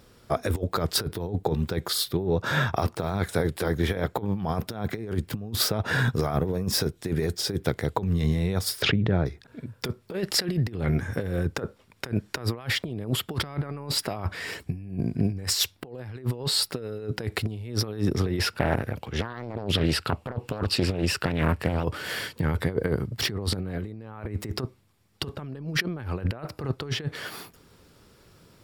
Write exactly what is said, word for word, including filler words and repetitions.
a evokace toho kontextu a tak, tak, takže jako má to nějaký rytmus a zároveň se ty věci tak jako mění a střídají. To, to je celý Dylan. Ta, ten, ta zvláštní neuspořádanost a nespolehlivost té knihy z hlediska jako žánru, z hlediska proporcí, z hlediska nějakého, nějaké přirozené linearity, to, to tam nemůžeme hledat, protože